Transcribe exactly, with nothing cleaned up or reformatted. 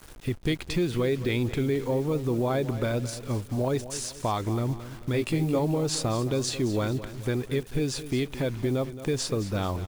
He picked his way daintily over the wide beds of moist sphagnum, making no more sound as he went than if his feet had been of thistledown.